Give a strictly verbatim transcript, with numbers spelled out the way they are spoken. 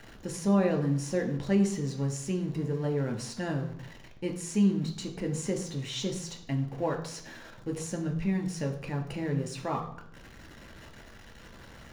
The soil in certain places was seen through the layer of snow. It seemed to consist of schist and quartz, with some appearance of calcareous rock.